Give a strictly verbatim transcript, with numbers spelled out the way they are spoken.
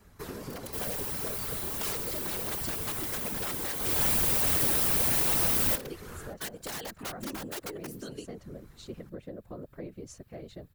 She had written upon the previous occasion.